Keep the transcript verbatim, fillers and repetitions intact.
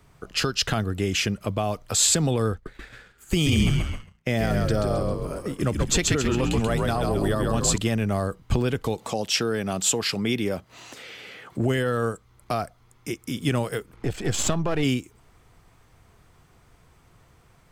church congregation about a similar theme. And, uh, you know, particularly looking right now where we are once again in our political culture and on social media, where, uh, you know, if if somebody